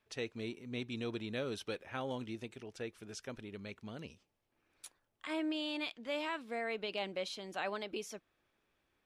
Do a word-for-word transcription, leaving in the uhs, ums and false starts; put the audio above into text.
take, may, maybe nobody knows, but how long do you think it'll take for this company to make money? I mean, they have very big ambitions. I wouldn't be surprised